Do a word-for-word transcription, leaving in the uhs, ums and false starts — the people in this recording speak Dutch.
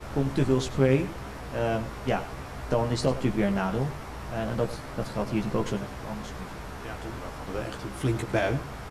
komt te veel spray, uh, ja, dan is dat natuurlijk weer een nadeel. Uh, en dat, dat geldt hier natuurlijk ook zo. Anders. Ja, toen hadden we echt een flinke bui.